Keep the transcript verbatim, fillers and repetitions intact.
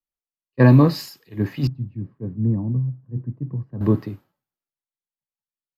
Kalamos est le fils du dieu fleuve Méandre, réputé pour sa beauté.